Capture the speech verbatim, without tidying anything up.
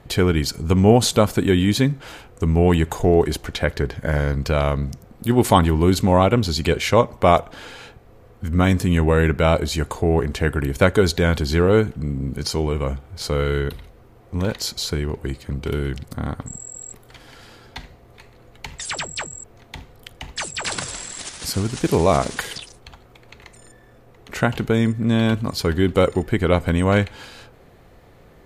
utilities. The more stuff that you're using, the more your core is protected. And um, you will find you'll lose more items as you get shot, but the main thing you're worried about is your core integrity. If that goes down to zero, it's all over. So let's see what we can do. Um, so with a bit of luck, tractor beam, nah, not so good, but we'll pick it up anyway.